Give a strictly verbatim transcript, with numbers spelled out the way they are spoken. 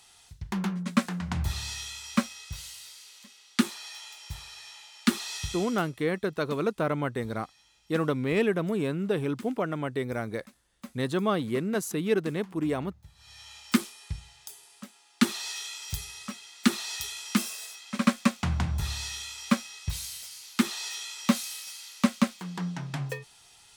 நான் கேட்ட தகவல தர மாட்டேங்கிறான். என்னோட மேலிடமும் எந்த ஹெல்ப்பும் பண்ண மாட்டேங்கிறாங்க. நிஜமா என்ன செய்யறதுனே புரியாம